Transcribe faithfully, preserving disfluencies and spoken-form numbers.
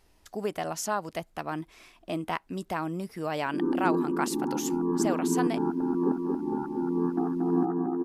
kuvitella saavutettavan. Entä mitä on nykyajan rauhankasvatus? Seurassanne